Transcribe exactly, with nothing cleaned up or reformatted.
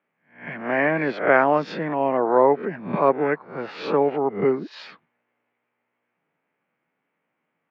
A man is balancing on a rope in public with silver boots.